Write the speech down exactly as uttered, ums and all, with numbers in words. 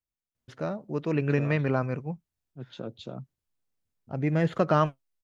उसका, वो तो लिंक्डइन अच्छा में ही मिला मेरे को। अच्छा अच्छा। अभी मैं उसका काम